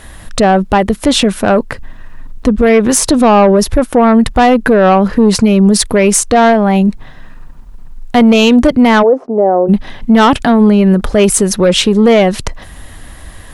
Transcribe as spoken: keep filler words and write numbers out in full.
of by the fisher folk. The bravest of all was performed by a girl whose name was Grace Darling, a name that now is known not only in the places where she lived,